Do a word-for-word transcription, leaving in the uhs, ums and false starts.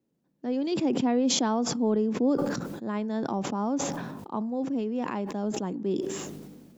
The unit can carry shelves holding food, linen or files, or move heavier items like beds.